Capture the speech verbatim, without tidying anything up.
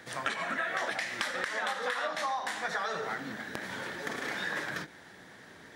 加油！要加油！要加油！